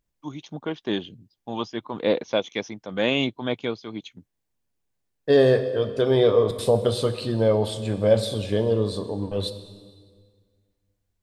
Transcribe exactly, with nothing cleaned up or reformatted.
do ritmo que eu esteja. Com você, com- é, você acha que é assim também? E como é que é o seu ritmo? É, eu também eu sou uma pessoa que, né, ouço diversos gêneros ao mesmo